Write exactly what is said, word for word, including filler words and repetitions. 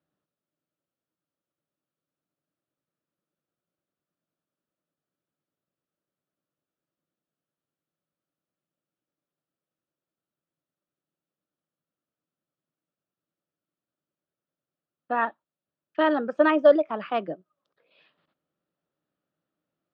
فع فعلًا، بس أنا عايزة أقول لِك على حاجة.